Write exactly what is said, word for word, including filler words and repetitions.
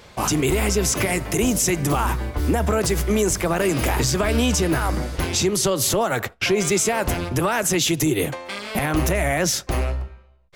Тимирязевская, тридцать два, напротив Минского рынка. Звоните нам. семьсот сорок шестьдесят двадцать четыре. МТС.